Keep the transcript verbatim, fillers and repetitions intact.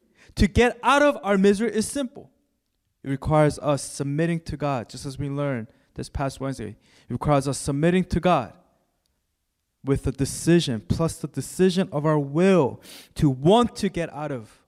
To get out of our misery is simple. It requires us submitting to God, just as we learned this past Wednesday. It requires us submitting to God with the decision, plus the decision of our will to want to get out of